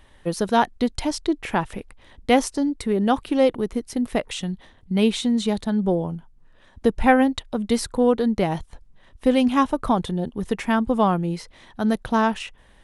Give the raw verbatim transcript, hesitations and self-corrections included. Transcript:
of that detested traffic, destined to inoculate with its infection nations yet unborn, the parent of discord and death, filling half a continent with the tramp of armies and the clash